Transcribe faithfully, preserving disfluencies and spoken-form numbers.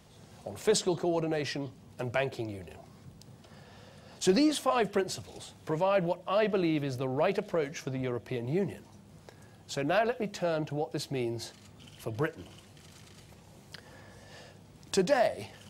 on fiscal coordination and banking union. So these five principles provide what I believe is the right approach for the European Union. So now let me turn to what this means for Britain. Today,